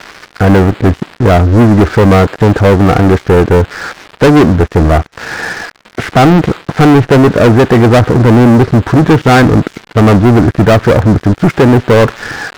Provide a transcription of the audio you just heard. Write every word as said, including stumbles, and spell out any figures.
eine wirklich ja, riesige Firma, zehntausende Angestellte, da geht ein bisschen was. Spannend fand ich damit, also sie hat ja gesagt, Unternehmen müssen politisch sein und wenn man so will, ist sie dafür auch ein bisschen zuständig dort.